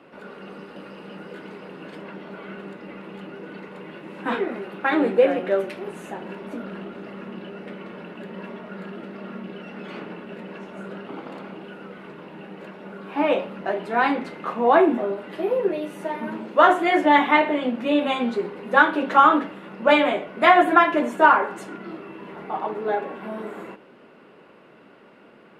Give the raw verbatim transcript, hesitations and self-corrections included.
Ah, finally, there we go. Hey, a giant coin. Okay, Lisa. What's next gonna happen in Game Engine? Donkey Kong? Wait a minute, that was the market start of the level.